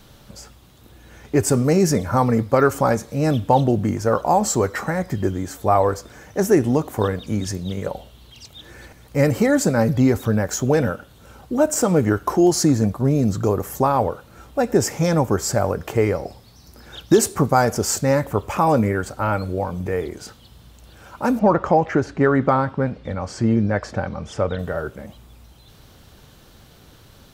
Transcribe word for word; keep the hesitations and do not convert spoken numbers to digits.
It's amazing how many butterflies and bumblebees are also attracted to these flowers as they look for an easy meal. And here's an idea for next winter. Let some of your cool season greens go to flower, like this Hanover salad kale. This provides a snack for pollinators on warm days. I'm horticulturist Gary Bachman, and I'll see you next time on Southern Gardening.